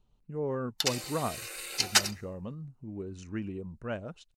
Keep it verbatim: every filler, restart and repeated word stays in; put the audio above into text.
"You're quite right," said Moncharmin, who was really impressed.